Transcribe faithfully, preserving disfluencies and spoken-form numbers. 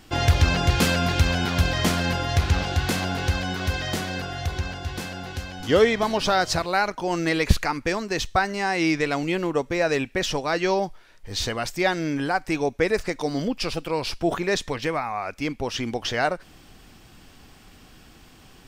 Y hoy vamos a charlar con el excampeón de España y de la Unión Europea del peso gallo, Sebastián Látigo Pérez, que como muchos otros púgiles pues lleva tiempo sin boxear.